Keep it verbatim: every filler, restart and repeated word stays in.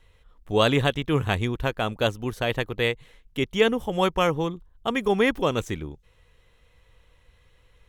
পোৱালি হাতীটোৰ হাঁহি উঠা কাম-কাজবোৰ চাই থাকোঁতে কেতিয়ানো সময় পাৰ হ'ল আমি গমেই পোৱা নাছিলোঁ।